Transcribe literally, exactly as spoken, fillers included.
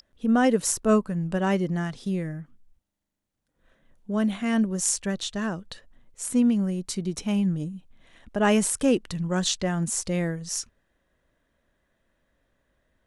He might have spoken, but I did not hear. One hand was stretched out, seemingly to detain me, but I escaped and rushed downstairs.